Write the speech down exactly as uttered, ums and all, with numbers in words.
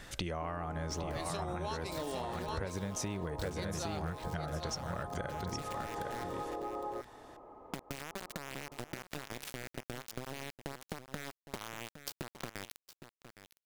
F D R on his like so one hundredth presidency. Wait, presidency? Work? No, that doesn't work. That doesn't work.